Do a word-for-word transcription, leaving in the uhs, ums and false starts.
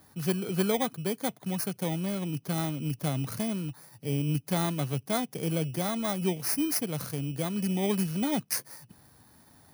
ולא רק בקאפ, כמו שאתה אומר, מטעמכם, מטעם הוות"ת, אלא גם היורשים שלכם, גם לימור לבנת.